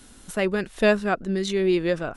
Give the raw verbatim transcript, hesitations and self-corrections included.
as they went further up the Missouri River.